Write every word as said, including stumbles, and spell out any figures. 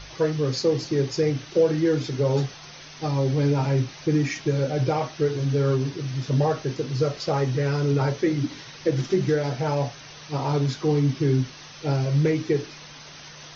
Kramer Associates, Incorporated forty years ago uh, when I finished a, a doctorate, and there was a market that was upside down, and I figured, had to figure out how uh, I was going to uh, make it